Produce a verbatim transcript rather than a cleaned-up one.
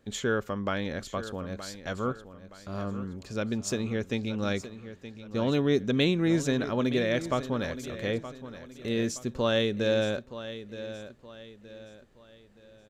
sure if I'm buying an Xbox sure One X ever, um, because I've been sitting here thinking like the only re the main reason I want to get an Xbox One X, okay, is to play the